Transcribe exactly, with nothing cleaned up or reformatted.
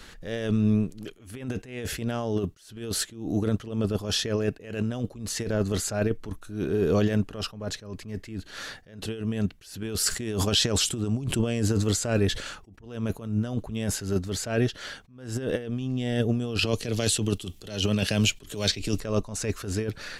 Um, vendo até a final, percebeu-se que o, o grande problema da Rochelle era não conhecer a adversária, porque uh, olhando para os combates que ela tinha tido anteriormente, percebeu-se que a Rochelle estuda muito bem as adversárias. O problema é quando não conhece as adversárias, mas a, a minha, o meu joker vai sobretudo para a Joana Ramos, porque eu acho que aquilo que ela consegue fazer